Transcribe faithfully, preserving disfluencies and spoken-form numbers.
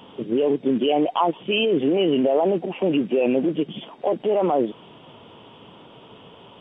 kuziva kuti ndiani, asi zvinezvi ndava nekufungidzira nekuti opera mazuva